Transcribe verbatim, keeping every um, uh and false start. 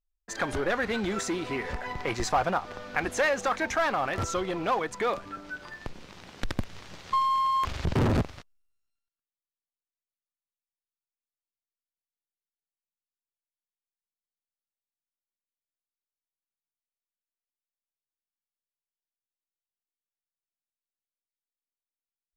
This comes with everything you see here, ages five and up. And it says Doctor Tran on it, so you know it's good.